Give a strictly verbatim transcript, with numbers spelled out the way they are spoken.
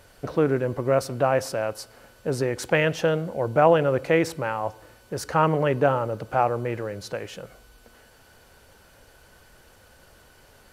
Included in progressive die sets is the expansion or belling of the case mouth is commonly done at the powder metering station.